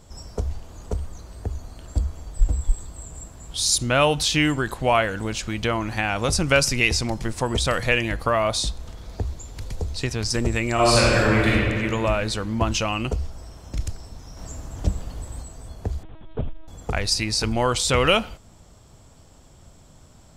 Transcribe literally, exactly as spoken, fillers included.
Smell two required, which we don't have. Let's investigate some more before we start heading across. See if there's anything else that we can utilize or munch on. I see some more soda.